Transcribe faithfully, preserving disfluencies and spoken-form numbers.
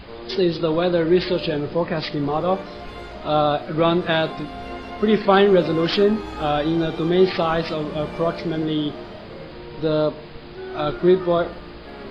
This is the weather research and forecasting model, uh, run at pretty fine resolution uh, in a domain size of approximately the uh, grid